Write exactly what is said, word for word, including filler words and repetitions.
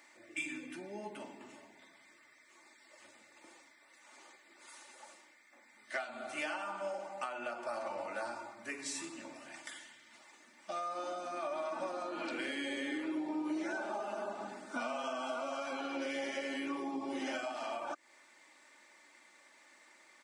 il tuo dono. Cantiamo alla parola del Signore. Alleluia, alleluia.